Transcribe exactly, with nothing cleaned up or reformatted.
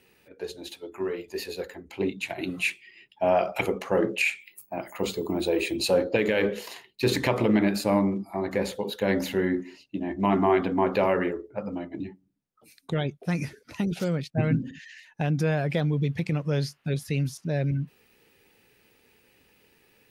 the business to agree this is a complete change uh, of approach uh, across the organisation. So there you go. Just a couple of minutes on, on, I guess, what's going through, you know, my mind and my diary at the moment. Yeah. Great. Thank, thanks very much, Darren. And uh, again, we'll be picking up those those themes. Um,